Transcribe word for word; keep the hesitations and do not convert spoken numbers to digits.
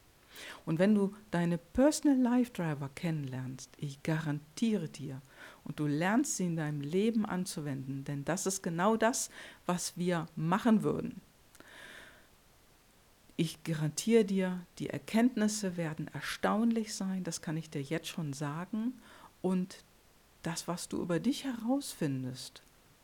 Und wenn du deine Personal Life Driver kennenlernst, ich garantiere dir, und du lernst sie in deinem Leben anzuwenden, denn das ist genau das, was wir machen würden. Ich garantiere dir, die Erkenntnisse werden erstaunlich sein, das kann ich dir jetzt schon sagen. Und das, was du über dich herausfindest,